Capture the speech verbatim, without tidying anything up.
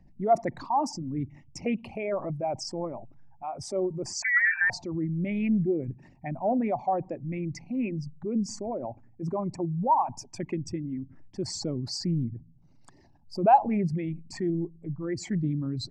You have to constantly take care of that soil. Uh, so the soil has to remain good, and only a heart that maintains good soil is going to want to continue to sow seed. So that leads me to Grace Redeemer's